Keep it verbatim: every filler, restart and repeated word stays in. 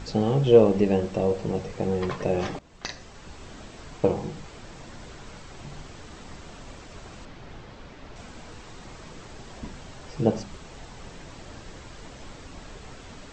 personaggio diventa automaticamente pronto. Let's